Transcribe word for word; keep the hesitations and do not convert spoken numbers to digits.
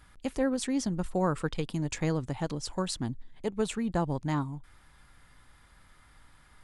If there was reason before for taking the trail of the Headless Horseman, it was redoubled now.